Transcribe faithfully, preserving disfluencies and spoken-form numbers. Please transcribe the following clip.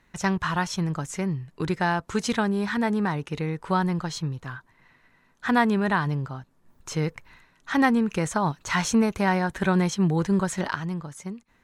가장 바라시는 것은 우리가 부지런히 하나님 알기를 구하는 것입니다. 하나님을 아는 것, 즉 하나님께서 자신에 대하여 드러내신 모든 것을 아는 것은